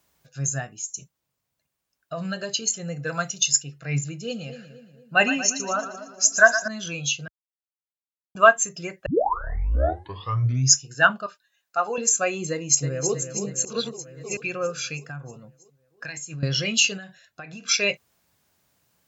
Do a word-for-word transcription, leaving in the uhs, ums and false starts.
зависти. В многочисленных драматических произведениях Мария Стюарт – страстная женщина, двадцать лет английских замков по воле своей завистливой родственницы, узурпировавшей корону. Красивая женщина, погибшая